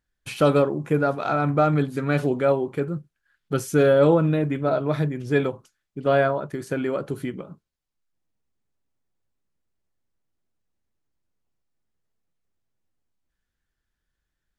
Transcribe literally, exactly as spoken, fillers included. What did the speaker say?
الشجر وكده، ابقى انا بعمل دماغ وجو وكده. بس آه، هو النادي بقى الواحد ينزله يضيع وقت ويسلي وقته فيه بقى.